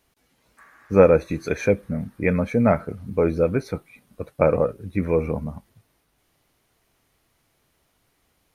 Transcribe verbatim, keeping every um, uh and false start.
Zaraz ci coś szepnę, jeno się nachyl, boś za wysoki — odparła dziwożona.